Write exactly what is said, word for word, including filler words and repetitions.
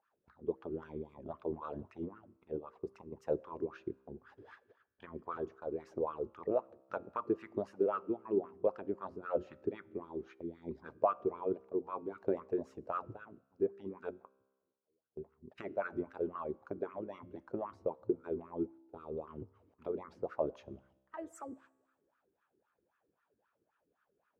doctoral doctoral team el va susține țeltorul și primul colegi care este la altul, dar poate fi considerat dual, poate fi considerat și triplu și patru, probabil că intensitatea depinde fiecare dintre noi, cât de mult ne implicăm sau cât de mult dorim să facem. Hai să